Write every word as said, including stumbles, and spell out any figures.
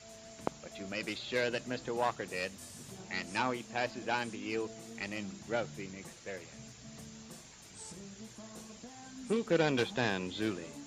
But you may be sure that Mister Walker did, and now he passes on to you an engrossing experience. Who could understand Zuli?